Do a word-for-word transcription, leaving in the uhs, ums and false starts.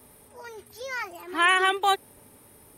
हाँ हम